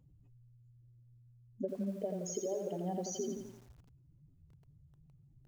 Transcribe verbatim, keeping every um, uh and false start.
Документальный сериал «Броня России».